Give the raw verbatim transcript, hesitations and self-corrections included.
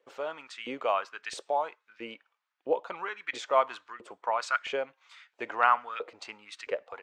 confirming to you guys that despite the what can really be described as brutal price action, the groundwork continues to get put